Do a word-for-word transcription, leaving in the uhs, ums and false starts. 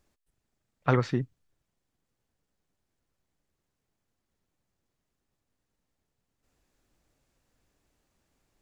algo así.